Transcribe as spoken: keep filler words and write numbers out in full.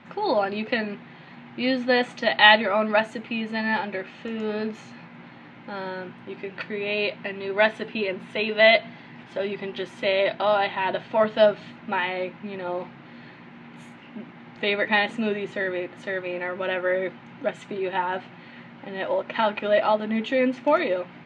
cool, and you can use this to add your own recipes in it under foods. Um, you could create a new recipe and save it, so you can just say, oh, I had a fourth of my, you know, favorite kind of smoothie serving, serving or whatever recipe you have, and it will calculate all the nutrients for you.